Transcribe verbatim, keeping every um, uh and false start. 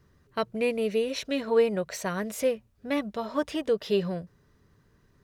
अपने निवेश में हुए नुकसान से मैं बहुत ही दुखी हूँ।